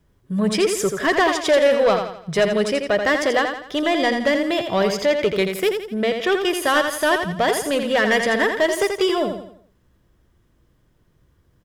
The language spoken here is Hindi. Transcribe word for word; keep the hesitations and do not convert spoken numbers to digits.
मुझे सुखद आश्चर्य हुआ जब मुझे पता चला कि मैं लंदन में ऑयस्टर टिकट से मेट्रो के साथ साथ बस में भी आना जाना कर सकती हूँ।